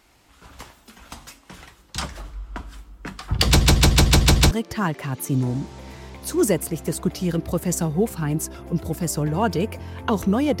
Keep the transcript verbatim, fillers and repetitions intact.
Rektalkarzinom. Zusätzlich diskutieren Professor Hofheinz und Professor Lordig auch neue